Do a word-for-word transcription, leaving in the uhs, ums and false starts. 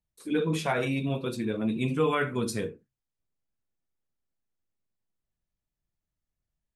স্কুলে খুব শাই মতো ছিল, মানে ইন্ট্রোভার্ট গোছের।